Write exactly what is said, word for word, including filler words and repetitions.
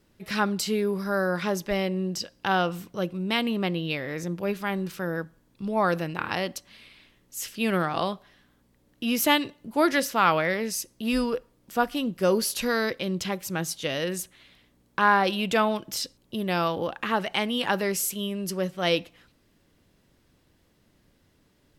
come to her husband of like many, many years and boyfriend for more than that, his funeral. You sent gorgeous flowers. You fucking ghost her in text messages. Uh, you don't, you know, have any other scenes with like